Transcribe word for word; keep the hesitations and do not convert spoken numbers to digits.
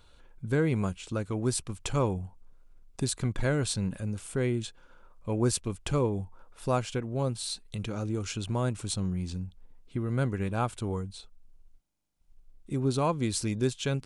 very much like a wisp of tow. This comparison and the phrase, a wisp of tow, flashed at once into Alyosha's mind for some reason. He remembered it afterwards. It was obviously this gentleman